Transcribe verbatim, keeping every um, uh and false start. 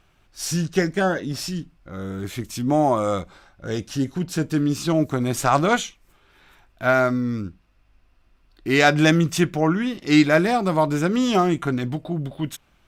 Si quelqu'un ici, euh, effectivement, euh, et qui écoute cette émission connaît Sardoche, euh, et a de l'amitié pour lui, et il a l'air d'avoir des amis, hein, il connaît beaucoup, beaucoup de...